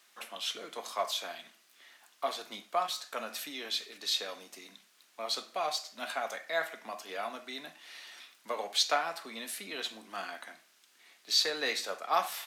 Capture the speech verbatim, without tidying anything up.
van sleutelgat zijn. Als het niet past, kan het virus de cel niet in. Maar als het past, dan gaat er erfelijk materiaal naar binnen waarop staat hoe je een virus moet maken. De cel leest dat af